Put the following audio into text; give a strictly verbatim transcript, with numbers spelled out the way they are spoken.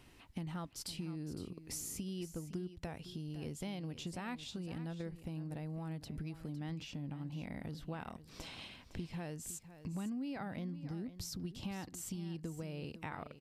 and helped to see the loop that he is in, which is actually another thing that I wanted to briefly mention on here as well. Because when we are in loops, we can't see the way out.